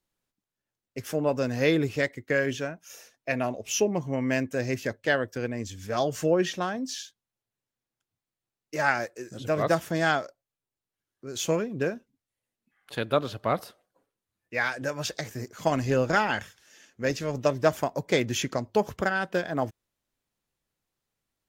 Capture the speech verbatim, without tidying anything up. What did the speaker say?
Ik vond dat een hele gekke keuze. En dan op sommige momenten heeft jouw character ineens wel voice lines. Ja, dat, dat ik dacht van ja... Sorry, de? Zeg, dat is apart. Ja, dat was echt gewoon heel raar. Weet je wel, dat ik dacht van... Oké, okay, dus je kan toch praten en dan...